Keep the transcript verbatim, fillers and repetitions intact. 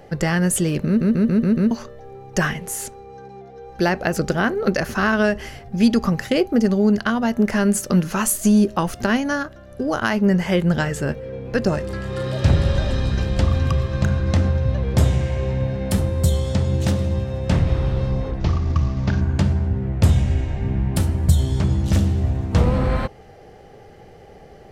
modernes Leben auch deins. Bleib also dran und erfahre, wie du konkret mit den Runen arbeiten kannst und was sie auf deiner ureigenen Heldenreise bedeuten.